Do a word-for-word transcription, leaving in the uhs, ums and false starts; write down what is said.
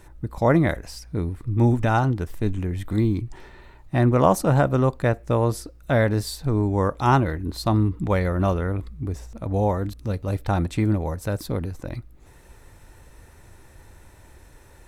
recording artists who've moved on to Fiddler's Green. And we'll also have a look at those artists who were honoured in some way or another with awards, like Lifetime Achievement Awards, that sort of thing.